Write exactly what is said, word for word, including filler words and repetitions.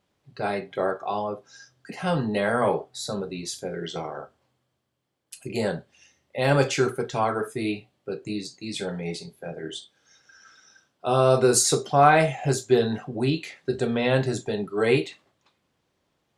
dyed dark olive. Look at how narrow some of these feathers are. Again, amateur photography, but these, these are amazing feathers. Uh, the supply has been weak. The demand has been great.